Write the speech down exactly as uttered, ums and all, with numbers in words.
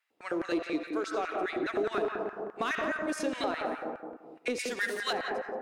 I want to relate to you the first thought of three. Number one, my purpose in life is to reflect